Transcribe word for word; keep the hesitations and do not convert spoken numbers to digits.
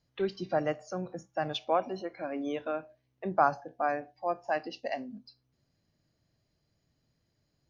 Durch die Verletzung ist seine sportliche Karriere im Basketball vorzeitig beendet.